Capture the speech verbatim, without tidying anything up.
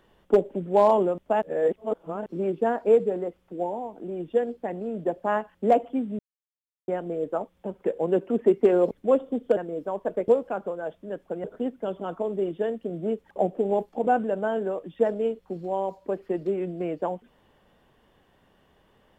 pour pouvoir là, faire euh, les gens aient de l'espoir, les jeunes familles de faire l'acquisition de la maison, parce qu'on a tous été heureux. Moi, je trouve ça la maison. Ça fait heureux quand on a acheté notre première prise, quand je rencontre des jeunes qui me disent on ne pourra probablement là, jamais pouvoir posséder une maison.